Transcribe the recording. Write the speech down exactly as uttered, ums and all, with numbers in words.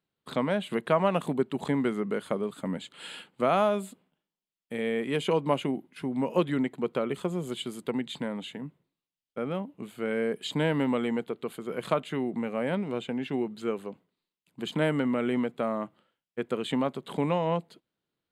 חמש, וכמה אנחנו בטוחים בזה ב-אחד עד חמש. ואז אה, יש עוד משהו שהוא מאוד יוניק בתהליך הזה, זה שזה תמיד שני אנשים, בסדר? ושניהם ממלאים את הטופס הזה, אחד שהוא מראיין והשני שהוא אובזרבר. ושניהם ממלאים את, ה, את הרשימת התכונות,